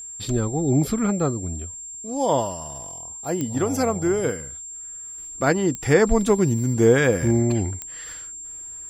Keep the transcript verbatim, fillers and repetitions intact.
시냐고 응수를 한다는군요. 우와. 아니 이런 어... 사람들 많이 대본 적은 있는데 음.